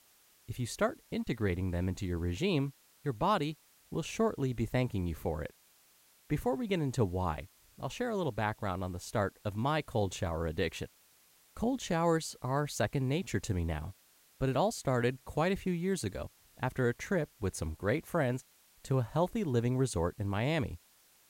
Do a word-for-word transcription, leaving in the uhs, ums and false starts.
If you start integrating them into your regime, your body will shortly be thanking you for it. Before we get into why, I'll share a little background on the start of my cold shower addiction. Cold showers are second nature to me now, but it all started quite a few years ago after a trip with some great friends to a healthy living resort in Miami.